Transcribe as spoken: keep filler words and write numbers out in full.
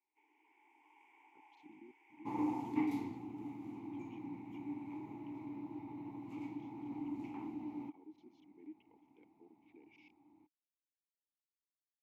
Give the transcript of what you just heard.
Houses made of their own flesh.